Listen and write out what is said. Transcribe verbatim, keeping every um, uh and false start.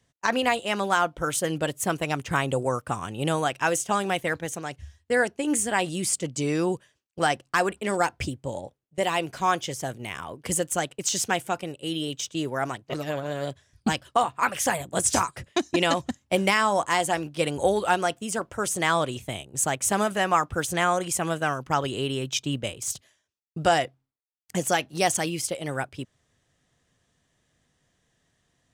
I mean, I am a loud person, but it's something I'm trying to work on. You know, like I was telling my therapist, I'm like, there are things that I used to do. Like I would interrupt people that I'm conscious of now. Cause it's like, it's just my fucking A D H D where I'm like, blah, blah, blah, like, oh, I'm excited. Let's talk, you know? And now as I'm getting old, I'm like, these are personality things. Like some of them are personality. Some of them are probably A D H D based. But it's like, yes, I used to interrupt people.